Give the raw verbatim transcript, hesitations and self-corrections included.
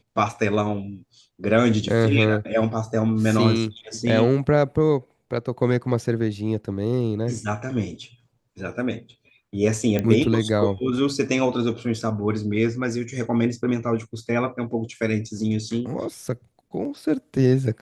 pastelão grande de feira, Aham. é um pastel Sim. menorzinho É assim. um pra, pro, pra tu comer com uma cervejinha também, né? Exatamente, exatamente. E assim, é bem Muito legal. gostoso. Você tem outras opções de sabores mesmo, mas eu te recomendo experimentar o de costela, porque é um pouco diferentezinho assim. Nossa, com certeza,